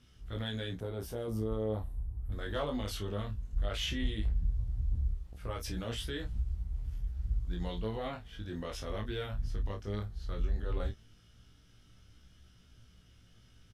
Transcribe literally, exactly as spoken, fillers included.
Pe noi ne interesează în egală măsură, ca și frații noștri din Moldova și din Basarabia, să poată să ajungă la